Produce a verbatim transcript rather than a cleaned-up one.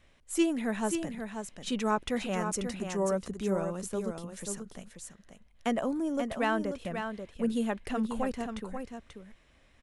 Seeing her husband, Seeing her husband she dropped her she hands dropped into her the drawer of the bureau as though looking for something, for something, and only looked and round, only at, looked him round at him when he had come, quite, he had up come quite up to her.